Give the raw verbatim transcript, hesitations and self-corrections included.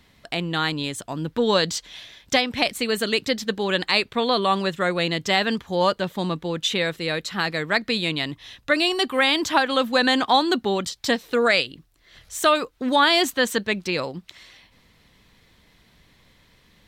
and nine years on the board. Dame Patsy was elected to the board in April along with Rowena Davenport, the former board chair of the Otago Rugby Union, bringing the grand total of women on the board to three. So why is this a big deal?